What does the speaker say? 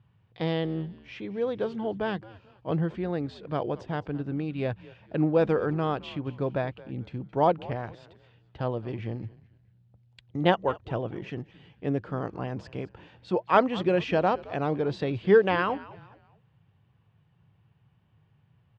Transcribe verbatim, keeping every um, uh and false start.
And she really doesn't hold back on her feelings about what's happened to the media and whether or not she would go back into broadcast television, network television in the current landscape. So I'm just going to shut up and I'm going to say here now,